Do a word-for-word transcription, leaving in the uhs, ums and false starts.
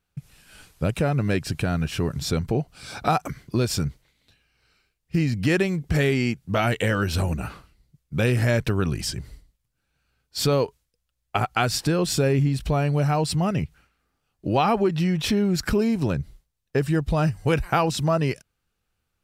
That kind of makes it kind of short and simple. Uh, listen, he's getting paid by Arizona. They had to release him. So I, I still say he's playing with house money. Why would you choose Cleveland if you're playing with house money?